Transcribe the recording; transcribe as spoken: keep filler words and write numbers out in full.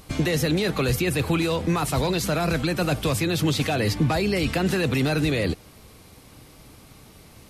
Desde el miércoles diez de julio, Mazagón estará repleta de actuaciones musicales, baile y cante de primer nivel.